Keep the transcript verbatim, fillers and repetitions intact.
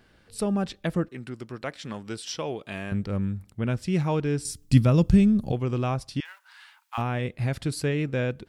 so much effort into the production of this show, and um, when I see how it is developing over the last year, I have to say that